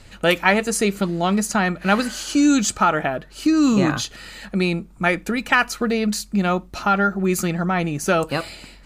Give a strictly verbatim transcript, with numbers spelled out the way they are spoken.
Like, I have to say, for the longest time, and I was a huge Potterhead. Huge. Yeah. I mean, my three cats were named, you know, Potter, Weasley, and Hermione. So, yep.